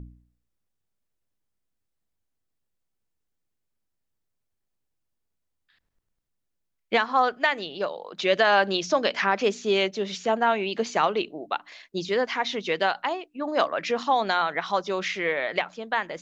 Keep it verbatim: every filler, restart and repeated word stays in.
然后，那你有觉得你送给他这些就是相当于一个小礼物吧？你觉得他是觉得，哎，拥有了之后呢，然后就是两天半的